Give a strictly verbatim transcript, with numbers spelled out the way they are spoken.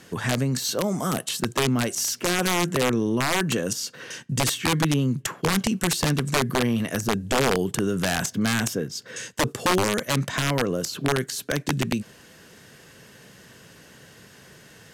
having so much that they might scatter their largesse, distributing twenty percent of their grain as a dole to the vast masses. The poor and powerless were expected to be